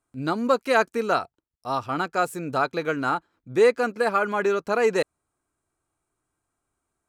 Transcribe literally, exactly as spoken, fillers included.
ನಂಬಕ್ಕೇ ಆಗ್ತಿಲ್ಲ! ಆ ಹಣಕಾಸಿನ್ ದಾಖ್ಲೆಗಳ್ನ ಬೇಕಂತ್ಲೇ ಹಾಳ್ಮಾಡಿರೋ ಥರ ಇದೆ!